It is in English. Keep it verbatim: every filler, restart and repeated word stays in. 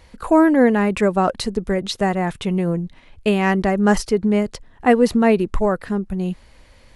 The coroner and I drove out to the bridge that afternoon, and I must admit I was mighty poor company.